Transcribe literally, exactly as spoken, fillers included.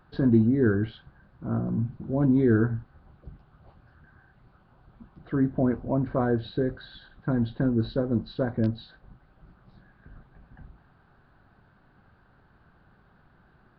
into years, um, one year, three point one five six times ten to the seventh seconds.